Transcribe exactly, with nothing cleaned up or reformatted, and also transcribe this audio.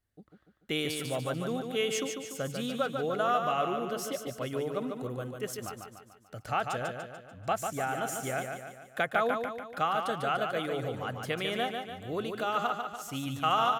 ते स्वबन्दूकेषु सजीवगोलाबारूदस्य उपयोगं कुर्वन्ति स्म, तथा च बस्यानस्य कटौट् काचजालकयोः माध्यमेन गोलिकाः सीधा